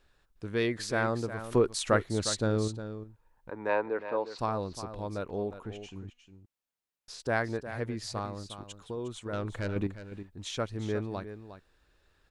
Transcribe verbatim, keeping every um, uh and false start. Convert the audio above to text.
the vague sound of a foot striking a stone, and then there fell silence upon that old Christian, stagnant, heavy silence which closed round Kennedy and shut him in like